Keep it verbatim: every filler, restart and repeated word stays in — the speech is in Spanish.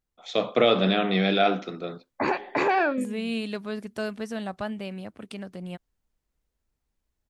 Sos pro, tenés un nivel alto entonces. Sí, lo peor es que todo empezó en la pandemia porque no tenía.